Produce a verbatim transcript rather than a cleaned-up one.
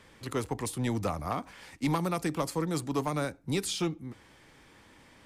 tylko jest po prostu nieudana. I mamy na tej platformie zbudowane nie trzy...